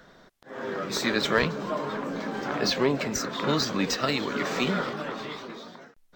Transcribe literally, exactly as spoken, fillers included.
You see this ring? This ring can supposedly tell you what you're feeling.